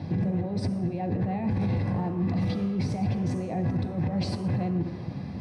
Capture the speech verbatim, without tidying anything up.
There was no way out of there. Um, a few seconds later, the door burst open.